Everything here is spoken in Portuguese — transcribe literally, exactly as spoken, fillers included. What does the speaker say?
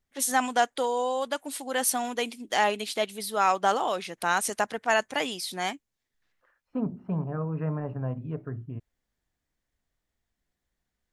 Precisar mudar toda a configuração da identi- da identidade visual da loja, tá? Você está preparado para isso, né? Sim, sim, eu já imaginaria, porque